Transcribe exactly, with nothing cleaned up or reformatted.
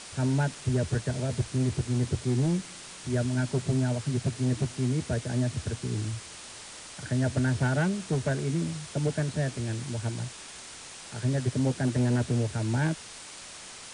Tamat dia berdakwah begini, begini, begini, dia mengaku punya wahyu begini, begini, bacaannya seperti ini. Akhirnya penasaran, Tufail ini temukan saya dengan Muhammad. Akhirnya ditemukan dengan Nabi Muhammad.